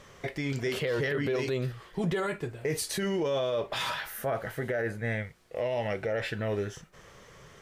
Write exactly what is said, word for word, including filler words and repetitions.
acting, they character carry, building. They, Who directed that? It's two. Uh, fuck, I forgot his name. Oh my god, I should know this.